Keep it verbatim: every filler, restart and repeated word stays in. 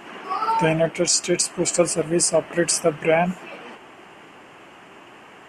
The United States Postal Service operates the brand.